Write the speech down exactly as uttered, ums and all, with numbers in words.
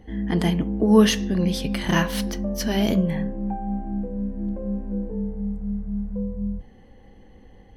an deine ursprüngliche Kraft zu erinnern.